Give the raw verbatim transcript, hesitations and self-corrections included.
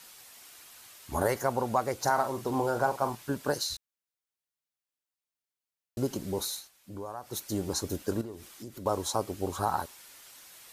Mereka berbagai cara untuk mengagalkan Pilpres. Sedikit bos, dua ratus tujuh belas triliun itu baru satu perusahaan.